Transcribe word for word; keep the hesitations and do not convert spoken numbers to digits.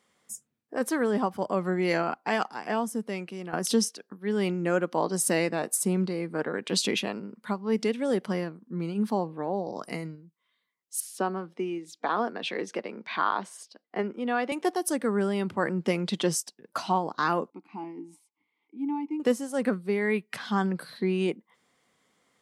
That's a really helpful overview. I I also think, you know, it's just really notable to say that same-day voter registration probably did really play a meaningful role in some of these ballot measures getting passed. And, you know, I think that that's like a really important thing to just call out because, you know, I think this is like a very concrete